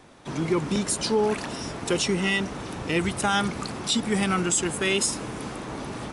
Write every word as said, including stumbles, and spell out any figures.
Do your big stroke, touch your hand every time, keep your hand on the surface.